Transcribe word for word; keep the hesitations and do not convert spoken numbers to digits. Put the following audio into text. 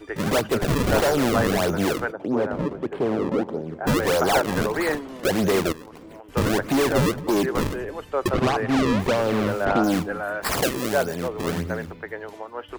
pasártelo bien, hemos tratado de, de, la, de las actividades, ¿no? De un ayuntamiento pequeño como el nuestro,